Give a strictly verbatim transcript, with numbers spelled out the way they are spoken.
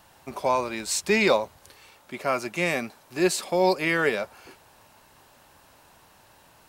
quality of steel, because again, this whole area